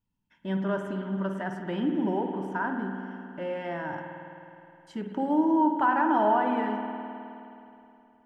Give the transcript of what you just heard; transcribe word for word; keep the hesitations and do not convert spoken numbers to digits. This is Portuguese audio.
Entrou assim num processo bem louco, sabe? É, tipo paranoia.